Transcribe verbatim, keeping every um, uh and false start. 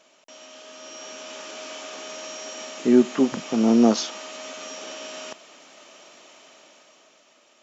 ютуб ананас